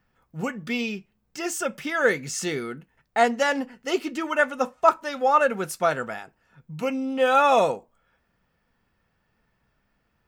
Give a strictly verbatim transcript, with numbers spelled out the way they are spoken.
would be disappearing soon, and then they could do whatever the fuck they wanted with Spider-Man. But no!